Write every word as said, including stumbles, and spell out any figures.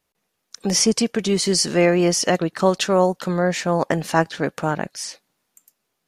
The city produces various agricultural, commercial and factory products.